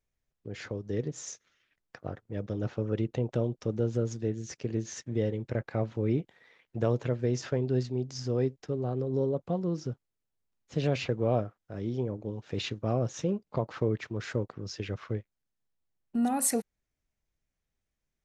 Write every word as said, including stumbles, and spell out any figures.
no show deles. Claro, minha banda favorita, então todas as vezes que eles vierem pra cá vou ir. Da outra vez foi em dois mil e dezoito, lá no Lollapalooza. Você já chegou a a ir em algum festival assim? Qual que foi o último show que você já foi? Nossa, eu